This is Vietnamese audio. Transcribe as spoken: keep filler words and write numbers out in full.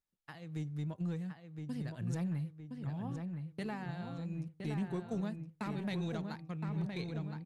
À, vì vì mọi người ha, vì có thể là ẩn danh này, có thể là ẩn danh này. Thế là đến đến cuối cùng á, tao với mày ngồi đọc lại, còn tao với mày ngồi đọc lại.